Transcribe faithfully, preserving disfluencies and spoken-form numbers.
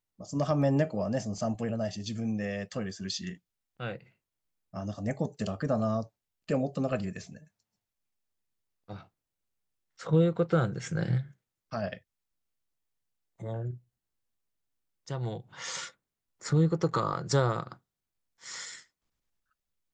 まあ、その反面猫はね、その散歩いらないし、自分でトイレするし、はい。あ、なんか猫って楽だなって思ったのが理由ですね。あ、そういうことなんですね。はい。うんじゃあもう、そういうことか。じゃあ、